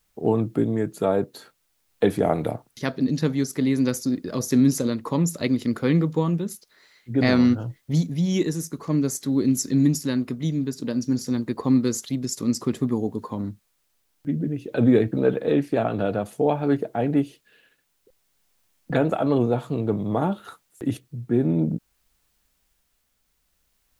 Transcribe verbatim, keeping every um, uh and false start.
und bin jetzt seit elf Jahren da. Ich habe in Interviews gelesen, dass du aus dem Münsterland kommst, eigentlich in Köln geboren bist. Genau, ähm, ja. wie, wie ist es gekommen, dass du ins, im Münsterland geblieben bist oder ins Münsterland gekommen bist? Wie bist du ins Kulturbüro gekommen? Wie bin ich? Also ich bin seit elf Jahren da. Davor habe ich eigentlich ganz andere Sachen gemacht. Ich bin